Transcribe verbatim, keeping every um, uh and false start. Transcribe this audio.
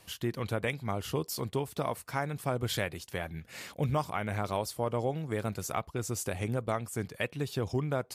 steht unter Denkmalschutz und durfte auf keinen Fall beschädigt werden. Und noch eine Herausforderung: Während des Abrisses der Hängebank sind etliche hundert